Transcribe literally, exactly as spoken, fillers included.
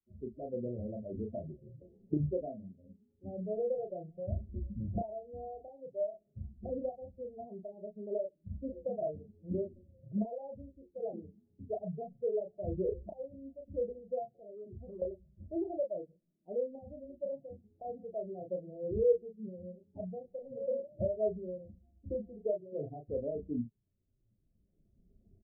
शिक्षाबद्दल व्हायला पाहिजे पाहिजे तुमचं काय म्हणतं? बरोबर त्यांचं, कारण काय होतं पहिल्यापासून लहानपणापासून मला शिस्त पाहिजे, म्हणजे मला जी शिस्त लागली ते अभ्यास केलाच पाहिजे, टाईमचं शेड्यूल जे असतं ठरवलं ते झालं पाहिजे. आणि माझं म्हणजे तर असं टाईम टू टाईम नाही करणे, वेळ उठणे, अभ्यास करणे, रडणे, चिडचिड करणे, हा स्वभाव